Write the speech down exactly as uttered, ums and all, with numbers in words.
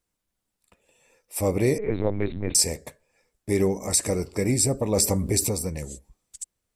Febrer és el mes més sec, però es caracteritza per les tempestes de neu.